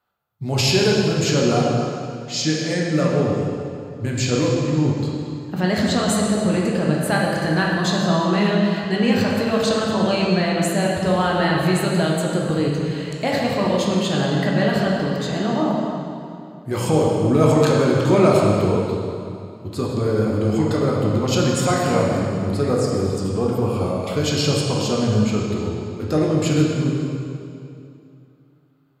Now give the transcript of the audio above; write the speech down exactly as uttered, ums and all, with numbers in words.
מושלת ממשלה שאין לה רוב, ממשלות מיעוט. אבל איך אפשר לשים את הפוליטיקה בצד הקטנה, כמו שאתה אומר, נניח אפילו עכשיו אנחנו רואים בנושא הפטורה מהוויזות לארצות הברית. איך יכול ראש ממשלה לקבל החלטות כשאין לו רוב? יכול, הוא לא יכול לקבל את כל ההחלטות, הוא צריך, הוא יכול לקבל החלטות. למשל, יצחק רבין, אני רוצה להזכיר את זה, לא לברכה, אחרי שש"ס פרשה מממשלתו, הייתה לו ממשלת מיעוט.